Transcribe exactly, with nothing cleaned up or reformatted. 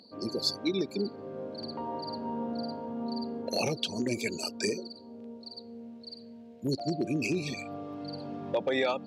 नहीं कर सकी, लेकिन औरत होने के नाते वो इतनी बुरी नहीं है। पापा ये आप